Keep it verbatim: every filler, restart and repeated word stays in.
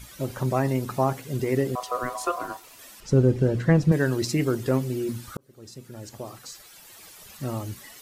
of combining clock and data into root center so that the transmitter and receiver don't need perfectly synchronized clocks. Um,